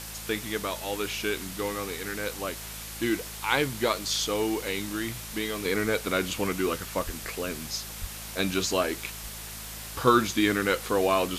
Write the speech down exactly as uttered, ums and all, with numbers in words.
thinking about all this shit and going on the internet. Like, dude, I've gotten so angry being on the internet that I just want to do like a fucking cleanse and just like purge the internet for a while, just